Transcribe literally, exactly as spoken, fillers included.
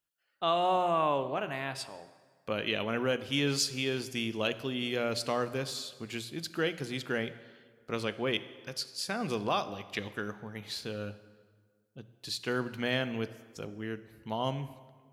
Oh, what an asshole. But yeah, when I read he is he is the likely uh, star of this, which is it's great because he's great. But I was like, wait, that sounds a lot like Joker, where he's uh, a disturbed man with a weird mom.